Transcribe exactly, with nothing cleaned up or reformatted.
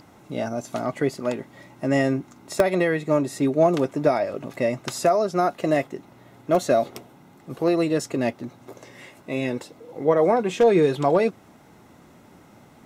Yeah, that's fine. I'll trace it later. And then secondary is going to C one with the diode. Okay, the cell is not connected. No cell. Completely disconnected. And what I wanted to show you is my wave